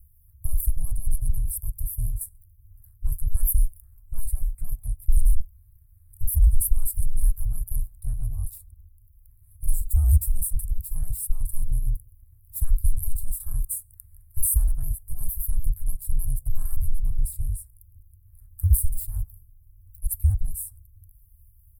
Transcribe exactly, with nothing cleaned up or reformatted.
both award-winning in their respective fields. Michael Murphy, writer, director, comedian, and film and small-screen miracle worker, Derga Walsh. It is a joy to listen to them cherish small-town living, champion ageless hearts, and celebrate the life-affirming production that is The Man in the Woman's Shoes. Come see the show. It's pure bliss.